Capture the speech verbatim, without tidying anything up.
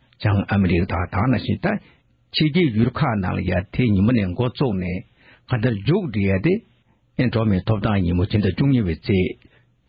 将阿美利他他那些在期间有看那里也听你们两个做呢，看到肉的的，按照没头当你们现在中医为这